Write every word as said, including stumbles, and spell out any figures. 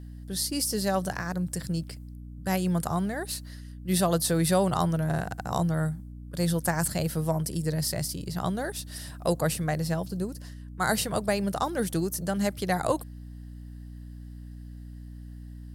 precies dezelfde ademtechniek bij iemand anders. Nu zal het sowieso een andere, ander resultaat geven, want iedere sessie is anders. Ook als je hem bij dezelfde doet. Maar als je hem ook bij iemand anders doet, dan heb je daar ook